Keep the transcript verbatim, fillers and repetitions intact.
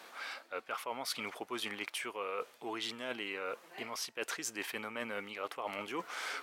Euh, Performance qui nous propose une lecture euh, originale et euh, émancipatrice des phénomènes migratoires mondiaux,